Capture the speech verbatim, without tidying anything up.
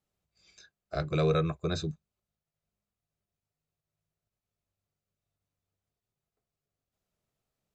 a colaborarnos con eso.